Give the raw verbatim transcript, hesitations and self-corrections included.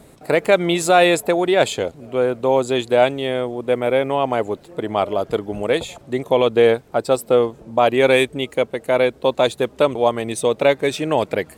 Cred că miza este uriașă. De douăzeci de ani U D M R nu a mai avut primar la Târgu Mureș, dincolo de această barieră etnică pe care tot așteptăm oamenii să o treacă și nu o trec.